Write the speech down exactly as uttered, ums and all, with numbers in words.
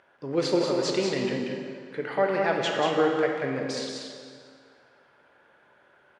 The whistles of a steam engine could hardly have a stronger effect than this.